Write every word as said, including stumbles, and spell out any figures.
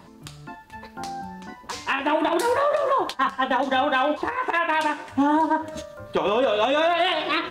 À đâu đâu đâu đâu đâu đâu à, đâu đâu đâu tha tha tha tha. Trời ơi trời ơi ơi